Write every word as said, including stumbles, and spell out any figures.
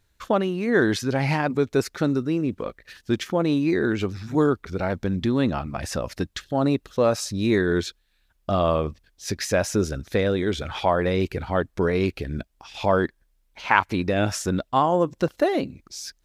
twenty years that I had with this Kundalini book, the twenty years of work that I've been doing on myself, the twenty plus years of successes and failures and heartache and heartbreak and heart happiness and all of the things.